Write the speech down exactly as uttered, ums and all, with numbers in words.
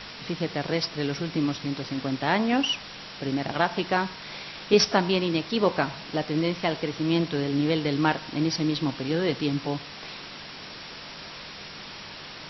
superficie terrestre en los últimos ciento cincuenta años, primera gráfica. Es también inequívoca la tendencia al crecimiento del nivel del mar en ese mismo periodo de tiempo.